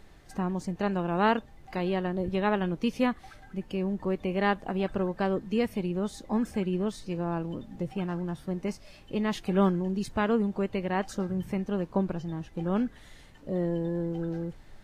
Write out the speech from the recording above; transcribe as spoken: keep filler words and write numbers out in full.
Estábamos entrando a grabar, caía la, llegaba la noticia de que un cohete Grad había provocado diez heridos, once heridos, llegaba, decían algunas fuentes, en Ashkelon. Un disparo de un cohete Grad sobre un centro de compras en Ashkelon. Eh,